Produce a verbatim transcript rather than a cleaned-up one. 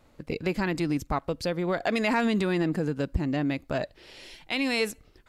They, they kind of do these pop-ups everywhere. I mean, they haven't been doing them because of the pandemic, but anyways,